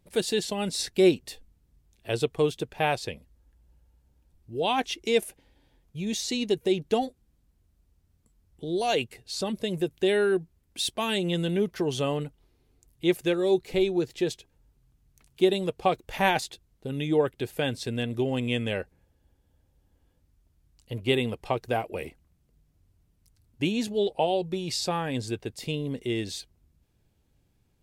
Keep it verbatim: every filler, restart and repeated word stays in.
emphasis on skate as opposed to passing. Watch if you see that they don't like something that they're spying in the neutral zone, if they're okay with just getting the puck past the New York defense and then going in there and getting the puck that way. These will all be signs that the team is